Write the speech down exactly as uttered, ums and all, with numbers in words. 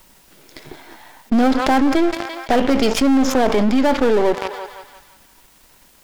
No obstante, tal petición no fue atendida por el gobierno.